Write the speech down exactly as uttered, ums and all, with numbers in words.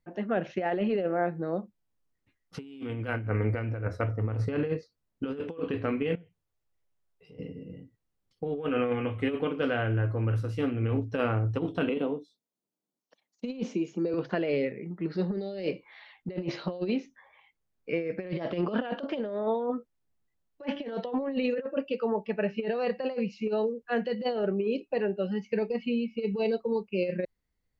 artes marciales y demás, ¿no? Sí, me encanta, me encantan las artes marciales, los deportes también. Eh, oh, bueno, no- nos quedó corta la, la conversación. Me gusta, ¿te gusta leer a vos? Sí, sí, sí me gusta leer. Incluso es uno de, de mis hobbies. Eh, pero ya tengo rato que no, pues que no tomo un libro porque como que prefiero ver televisión antes de dormir, pero entonces creo que sí, sí es bueno como que